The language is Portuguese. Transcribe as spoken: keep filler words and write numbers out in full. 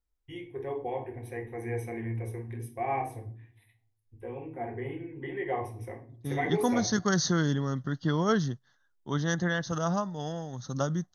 rico, até o pobre consegue fazer essa alimentação que eles passam. Então, cara, bem, bem legal, assim, sabe? Você Sim. vai E como gostar. você conheceu ele, mano? Porque hoje, hoje na internet só dá Ramon, só dá